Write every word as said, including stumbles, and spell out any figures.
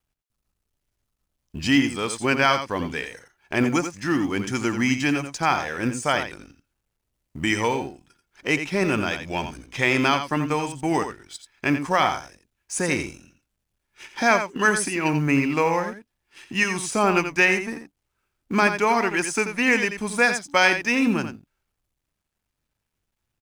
Jesus went out from there and withdrew into the region of Tyre and Sidon. Behold, a Canaanite woman came out from those borders and cried, saying, "Have mercy on me, Lord, you Son of David. My daughter is severely possessed by a demon."